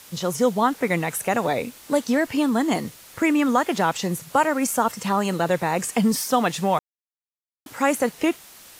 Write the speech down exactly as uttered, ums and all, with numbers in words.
essentials you'll want for your next getaway, like European linen, premium luggage options, buttery soft Italian leather bags, and so much more. Priced at fifty